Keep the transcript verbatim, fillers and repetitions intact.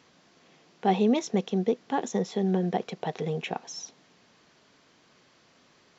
but he missed making big bucks and soon went back to peddling drugs